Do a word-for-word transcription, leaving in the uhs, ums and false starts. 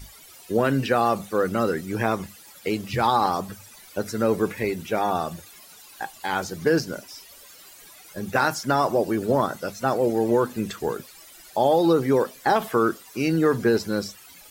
one job for another. You have a job that's an overpaid job as a business. And that's not what we want. That's not what we're working towards. All of your effort in your business